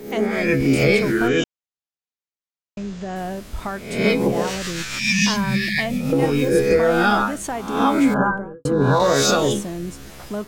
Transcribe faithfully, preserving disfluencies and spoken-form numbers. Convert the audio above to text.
and then the park to reality. Um, and you know, this plan, this idea was really brought to me by citizens, local